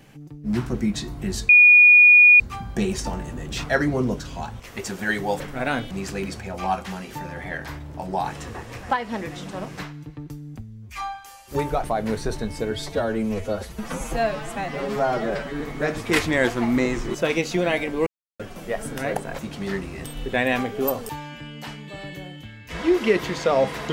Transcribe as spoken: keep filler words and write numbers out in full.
Newport Beach is based on image. Everyone looks hot. It's a very wealthy. Right on. And these ladies pay a lot of money for their hair. A lot. five hundred total. We've got five new assistants that are starting with us. So excited. Love it. The education here is amazing. So I guess you and I are going to be working. Yes, right? The community. The dynamic duo. You get yourself